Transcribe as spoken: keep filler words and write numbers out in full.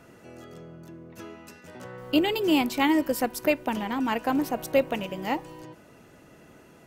இன்னும் நீங்க என் சேனலுக்கு சப்ஸ்கிரைப் பண்ணலனா மறக்காம சப்ஸ்கிரைப் பண்ணிடுங்க.